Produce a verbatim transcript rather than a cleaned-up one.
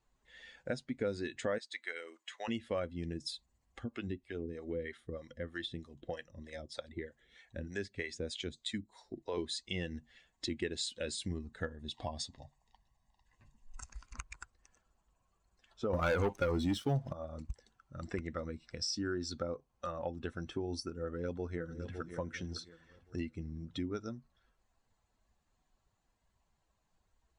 That's because it tries to go twenty-five units perpendicularly away from every single point on the outside here. And in this case, that's just too close in to get a, as smooth a curve as possible. So I hope that was useful. Uh, I'm thinking about making a series about uh, all the different tools that are available here and the different functions that you can do with them.